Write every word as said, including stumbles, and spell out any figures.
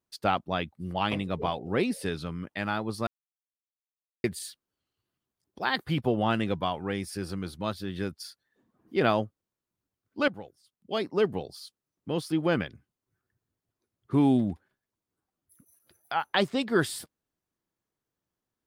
stop like whining about racism. And I was like, it's black people whining about racism as much as it's, you know, liberals, white liberals, mostly women, who I think are